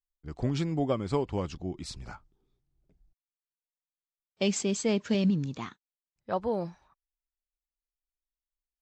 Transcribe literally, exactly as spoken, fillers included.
공신보감에서 도와주고 있습니다. 엑스에스에프엠입니다. 여보.